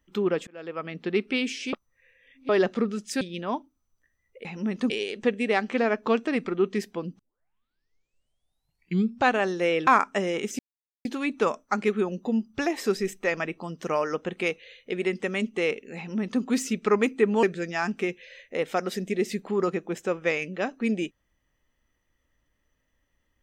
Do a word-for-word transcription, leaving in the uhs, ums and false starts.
cioè l'allevamento dei pesci, poi la produzione di vino, e per dire anche la raccolta dei prodotti spontanei. In parallelo ha eh, istituito anche qui un complesso sistema di controllo, perché evidentemente nel momento in cui si promette molto bisogna anche eh, farlo sentire sicuro che questo avvenga, quindi